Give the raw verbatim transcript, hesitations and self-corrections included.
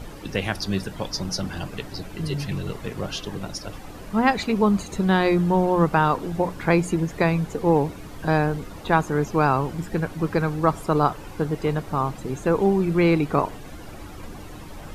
they have to move the plots on somehow, but it was a, it did feel a little bit rushed, all of that stuff. I actually wanted to know more about what Tracy was going to, or um, Jazza as well, was going to, we're going to rustle up for the dinner party. So all we really got